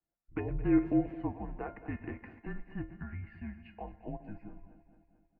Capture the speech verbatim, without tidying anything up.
Bender also conducted extensive research on autism.